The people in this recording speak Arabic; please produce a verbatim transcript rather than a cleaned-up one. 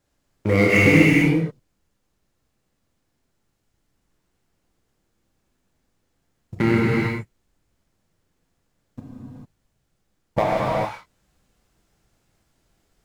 ماشي. مم. صح.